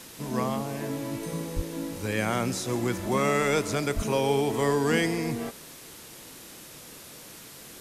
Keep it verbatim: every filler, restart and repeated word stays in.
rhyme. They answer with words and a clover ring.